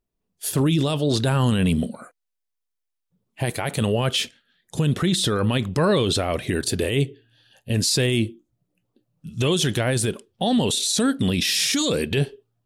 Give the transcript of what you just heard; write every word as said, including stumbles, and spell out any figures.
three levels down anymore. Heck, I can watch Quinn Priester or Mike Burrows out here today and say those are guys that almost certainly should